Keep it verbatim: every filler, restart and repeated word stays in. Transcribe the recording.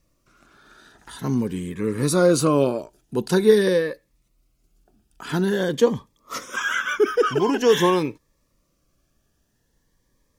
파란머리를 회사에서 못하게 하네죠? 모르죠. 저는